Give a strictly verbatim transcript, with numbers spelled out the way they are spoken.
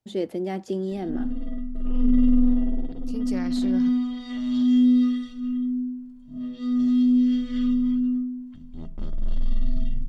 就是也增加经验嘛。嗯，听起来是个很。